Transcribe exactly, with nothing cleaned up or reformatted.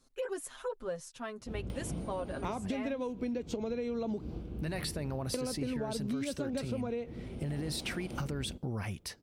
It was hopeless trying to make this Claude understand. The next thing I want us to see here is in verse thirteen, and it is treat others right.